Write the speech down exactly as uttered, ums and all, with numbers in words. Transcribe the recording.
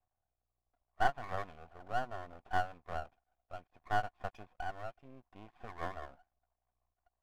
Mazzaroni is a well-known Italian bread, thanks to products such as Amaretti di Saronno.